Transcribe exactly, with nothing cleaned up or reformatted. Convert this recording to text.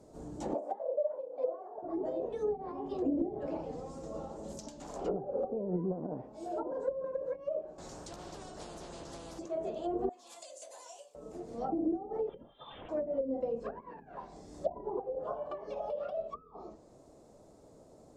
Nobody ordered in the basement.